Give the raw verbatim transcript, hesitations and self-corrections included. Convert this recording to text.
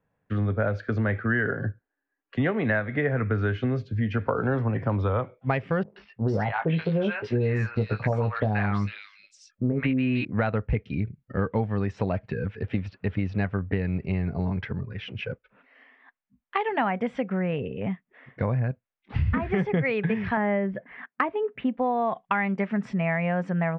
in the past because of my career. Can you help me navigate how to position this to future partners when it comes up? My first reaction to this is that the caller sounds maybe rather picky or overly selective if he's if he's never been in a long-term relationship. I don't know. I disagree. Go ahead. I disagree because I think people are in different scenarios in their